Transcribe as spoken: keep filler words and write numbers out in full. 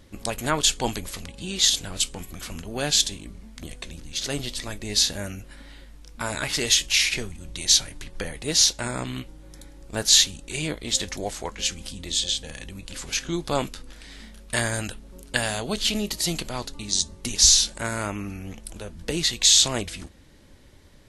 like now it's pumping from the east, now it's pumping from the west. You, you can easily change it like this, and uh, actually I should show you this. I prepared this. Um, let's see, here is the Dwarf Fortress wiki. This is the, the wiki for Screw Pump, and uh, what you need to think about is this, um, the basic side view.